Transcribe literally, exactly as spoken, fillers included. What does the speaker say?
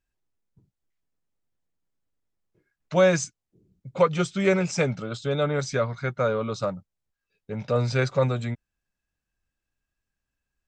Pues cu- yo estudié en el centro, yo estudié en la Universidad Jorge Tadeo Lozano. Entonces, cuando yo